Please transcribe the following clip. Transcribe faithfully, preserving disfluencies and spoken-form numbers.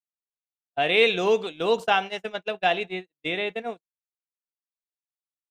अरे लोग लोग सामने से मतलब गाली दे दे रहे थे ना।